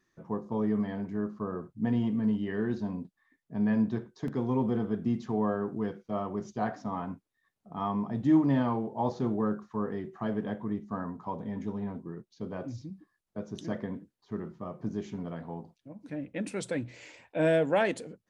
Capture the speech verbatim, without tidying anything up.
portfolio manager for many, many years, and and then t- took a little bit of a detour with uh, with Staxon. Um, I do now also work for a private equity firm called Angelino Group. So that's mm-hmm. that's a second sort of uh, position that I hold. Okay, interesting. Uh, right.